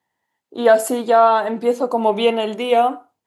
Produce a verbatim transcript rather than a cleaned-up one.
y así ya empiezo como bien el día